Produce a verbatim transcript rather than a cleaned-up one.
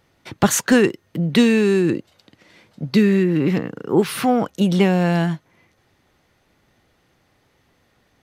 Parce que, de, de, au fond, il... Euh,